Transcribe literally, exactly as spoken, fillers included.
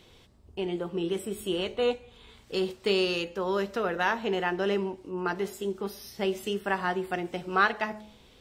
en el dos mil diecisiete. Este, todo esto, ¿verdad? Generándole más de cinco o seis cifras a diferentes marcas.